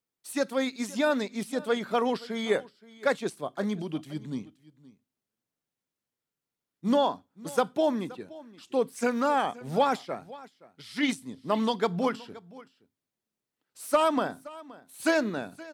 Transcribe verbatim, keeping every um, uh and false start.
все твои изъяны и все твои хорошие качества, они будут видны. Но запомните, что цена ваша жизни намного больше. Самое ценное